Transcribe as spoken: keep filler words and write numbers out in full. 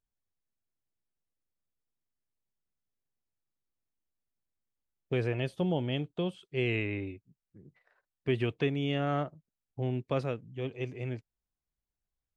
Pues en estos momentos, eh, pues yo tenía un pasado, yo el- en el